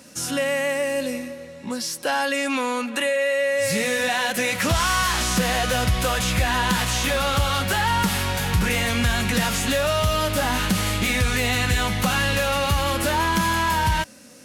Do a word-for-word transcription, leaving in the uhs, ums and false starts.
Слели, мы стали мудрее. Девятый класс — это точка отсчета, время для взлета и время полета.